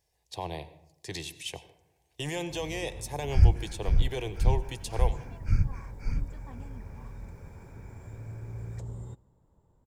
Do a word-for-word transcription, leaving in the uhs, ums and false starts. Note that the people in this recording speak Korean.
전해드리십시오. 임현정의 사랑은 봄비처럼 이별은 겨울비처럼